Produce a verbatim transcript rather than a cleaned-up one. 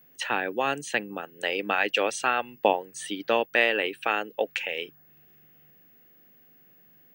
柴灣盛文里買左三磅士多啤梨返屋企